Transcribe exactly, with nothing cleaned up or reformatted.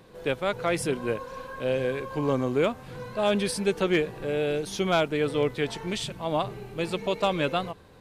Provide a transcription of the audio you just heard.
İlk defa Kayseri'de e, kullanılıyor. Daha öncesinde tabii e, Sümer'de yazı ortaya çıkmış ama Mezopotamya'dan